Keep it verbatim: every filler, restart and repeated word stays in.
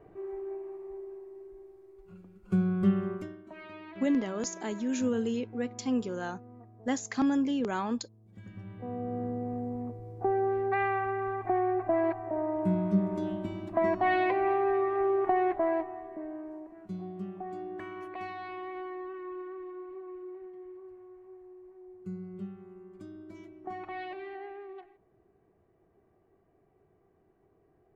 Windows are usually rectangular, less commonly round.